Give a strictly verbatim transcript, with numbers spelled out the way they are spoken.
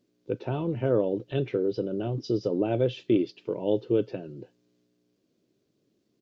The town herald enters and announces a lavish feast for all to attend.